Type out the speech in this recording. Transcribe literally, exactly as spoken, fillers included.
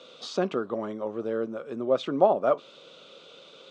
center going over there in the in the Western Mall. That